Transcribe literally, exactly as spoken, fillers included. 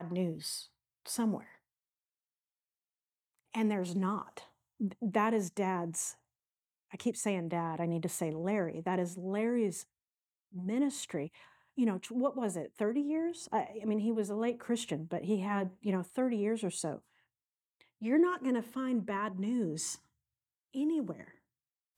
news somewhere. And there's not. That is Dad's, I keep saying Dad, I need to say Larry. That is Larry's ministry. You know, what was it, thirty years? I, I mean, he was a late Christian, but he had, you know, thirty years or so. You're not going to find bad news anywhere.